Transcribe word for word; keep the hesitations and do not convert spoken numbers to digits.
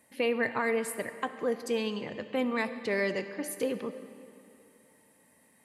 favorite artists that are uplifting, you know, the Ben Rector, the Chris Stapleton,